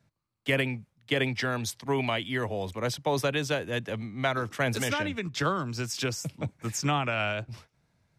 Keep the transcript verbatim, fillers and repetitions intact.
getting getting germs through my ear holes. But I suppose that is a, a, a matter of transmission. It's not even germs. It's just, it's not a...